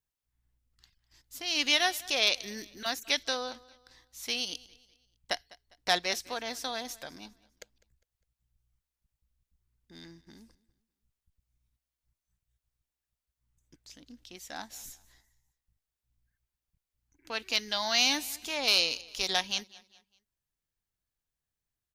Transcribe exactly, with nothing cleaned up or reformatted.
Sí, vieras que n- no es que todo, sí, ta- tal vez por eso es también. Ujú, sí, quizás. Porque no es que, que la gente